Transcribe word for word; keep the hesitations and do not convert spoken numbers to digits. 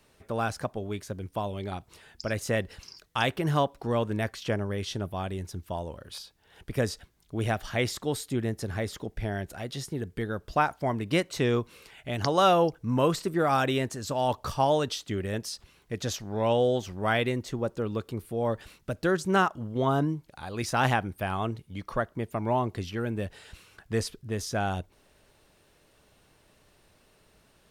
The last couple of weeks I've been following up, but I said, I can help grow the next generation of audience and followers because we have high school students and high school parents. I just need a bigger platform to get to. And hello, most of your audience is all college students. It just rolls right into what they're looking for. But there's not one, at least I haven't found, you correct me if I'm wrong because you're in the this this uh